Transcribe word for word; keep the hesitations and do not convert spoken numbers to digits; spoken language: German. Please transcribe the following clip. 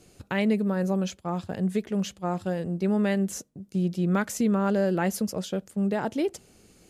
eine gemeinsame Sprache, Entwicklungssprache, in dem Moment die, die maximale Leistungsausschöpfung der Athlet.